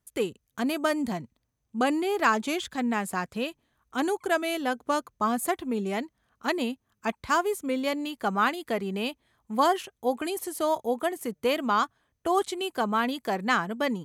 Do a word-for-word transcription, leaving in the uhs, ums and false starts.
'તે' અને 'બંધન' બંને રાજેશ ખન્ના સાથે અનુક્રમે લગભગ પાંસઠ મિલિયન અને અઠ્ઠાવીસ મિલિયનની કમાણી કરીને વર્ષ ઓગણીસસો ઓગણ સિત્તેરમાં ટોચની કમાણી કરનાર બની.